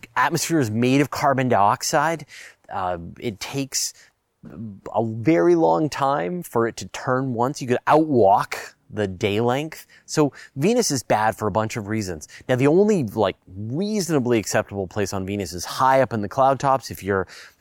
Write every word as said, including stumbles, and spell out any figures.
atmosphere is made of carbon dioxide. Uh, it takes a very long time for it to turn once. You could outwalk the day length. So Venus is bad for a bunch of reasons. Now, the only like reasonably acceptable place on Venus is high up in the cloud tops. If you're